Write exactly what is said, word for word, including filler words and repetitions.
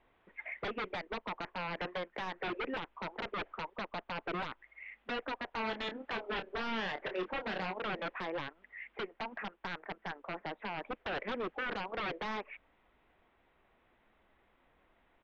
และยืนยันว่ากกต.ดำเนินการโดยยึดหลักของระเบียบของกกต.เป็นหลักโดยกกต.นั้นกังวลว่าจะมีผู้มาร้องเรียนในภายหลังจึงต้องทำตามคำสั่งคสช.ที่เปิดให้มีผู้ร้องเรียนได้